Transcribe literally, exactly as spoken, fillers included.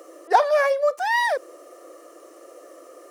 ยังไงมูตี้